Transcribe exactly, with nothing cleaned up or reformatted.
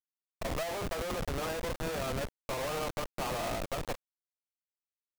لا بص، هقول لك ان انا ايه برضه يعني